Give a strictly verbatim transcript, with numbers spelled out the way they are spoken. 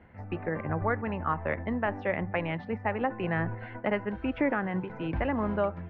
speaker, and award-winning author, investor, and financially savvy Latina that has been featured on N B C, Telemundo,